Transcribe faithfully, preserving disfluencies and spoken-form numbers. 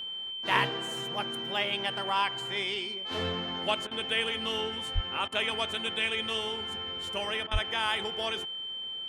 That's what's playing at the Roxy. What's in the Daily News? I'll tell you what's in the Daily News. Story about a guy who bought his